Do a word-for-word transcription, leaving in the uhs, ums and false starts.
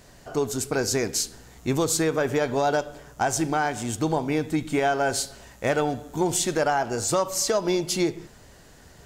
a todos os presentes. E você vai ver agora as imagens do momento em que elas eram consideradas oficialmente